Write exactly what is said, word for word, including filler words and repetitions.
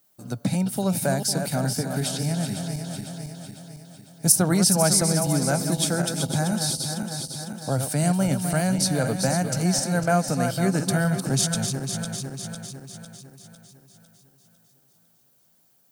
The painful effects of counterfeit Christianity. It's the reason why some of you left the church in the past, or family and friends who have a bad taste in their mouth when they hear the term Christian.